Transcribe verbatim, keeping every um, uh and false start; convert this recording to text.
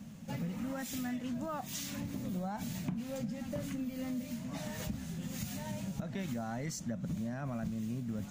Dua sembilan ribu. Dua. Dua juta sembilan ribu. Oke okay guys, dapatnya malam ini dua